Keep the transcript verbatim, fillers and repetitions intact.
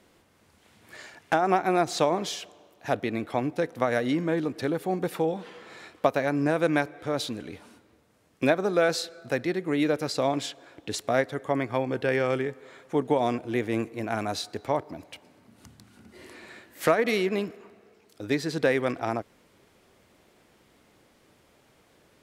Anna and Assange had been in contact via email and telephone before, but they had never met personally. Nevertheless, they did agree that Assange, despite her coming home a day early, would go on living in Anna's department. Friday evening, this is a day when Anna